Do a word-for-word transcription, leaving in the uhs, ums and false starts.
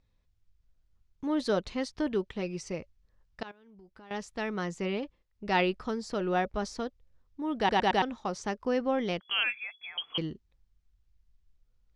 মোৰ যথেষ্ট দুখ লাগিছে কাৰণ বোকা ৰাস্তাৰ মাজেৰে গাড়ীখন চলোৱাৰ পাছত মোৰ গাড়ীখন সঁচাকৈয়ে বৰ লেতেৰা আছিল।